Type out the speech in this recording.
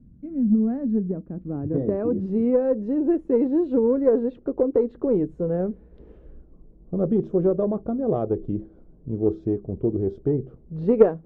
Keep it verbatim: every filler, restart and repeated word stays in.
Não é, Gisele Carvalho? É, até isso. O dia dezesseis de julho, e a gente fica contente com isso, né? Ana Bitts, vou já dar uma canelada aqui em você, com todo respeito. Diga.